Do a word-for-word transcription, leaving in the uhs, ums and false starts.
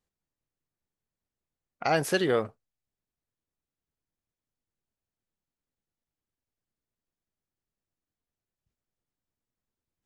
Ah, ¿en serio?